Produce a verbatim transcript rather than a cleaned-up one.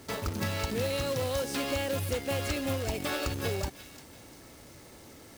Eu hoje quero ser pé de moleque.